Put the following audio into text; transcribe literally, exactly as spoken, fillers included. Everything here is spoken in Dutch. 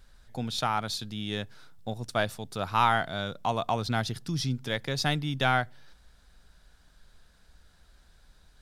commissarissen die uh, ongetwijfeld uh, haar uh, alle, alles naar zich toe zien trekken. Zijn die daar